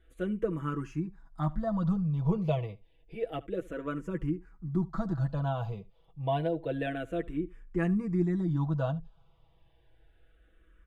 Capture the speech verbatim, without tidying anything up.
संत महाऋषी आपल्यामधून निघून जाणे ही आपल्या सर्वांसाठी दुःखद घटना आहे. मानव कल्याणासाठी त्यांनी दिलेले योगदान